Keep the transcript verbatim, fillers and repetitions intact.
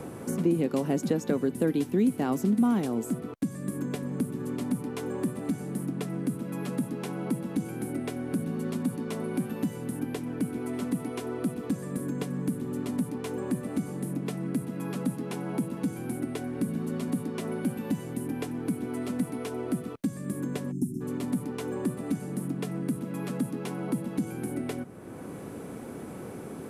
This vehicle has just over thirty-three thousand miles.